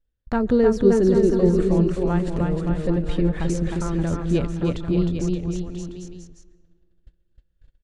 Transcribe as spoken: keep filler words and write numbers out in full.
Douglas was a little overfond for life when Philip Hugh hasn't found out yet what it means.